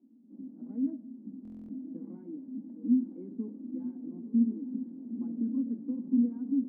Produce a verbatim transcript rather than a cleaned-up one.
rayas, se raya y eso ya no sirve. Cualquier protector tú le haces